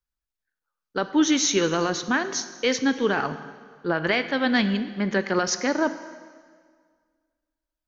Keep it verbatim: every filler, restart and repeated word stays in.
La posició de les mans és natural, la dreta beneint mentre que l'esquerra